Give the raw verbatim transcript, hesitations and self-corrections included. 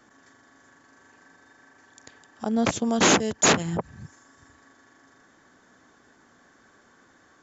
она сумасшедшая